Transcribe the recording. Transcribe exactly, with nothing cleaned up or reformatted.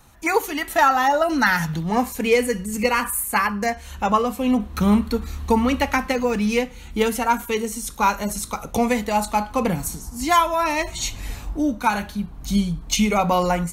E o Felipe foi lá, é Leonardo, uma frieza desgraçada. A bola foi no canto, com muita categoria. E aí o Ceará fez esses quatro, esses quatro, converteu as quatro cobranças. Já o Oeste, o cara que, que tirou a bola lá em